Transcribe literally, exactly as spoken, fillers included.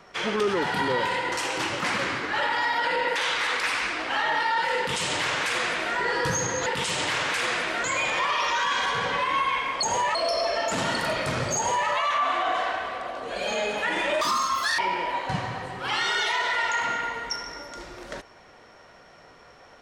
pour le lot.